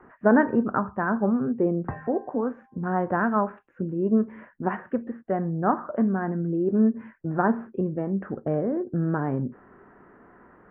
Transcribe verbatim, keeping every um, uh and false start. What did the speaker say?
sondern eben auch darum, den Fokus mal darauf zu legen, was gibt es denn noch in meinem Leben, was eventuell mein